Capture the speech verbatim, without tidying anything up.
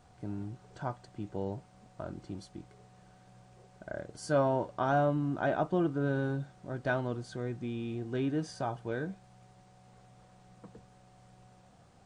You can talk to people on TeamSpeak. Alright, so um, I uploaded the, or downloaded, sorry, the latest software.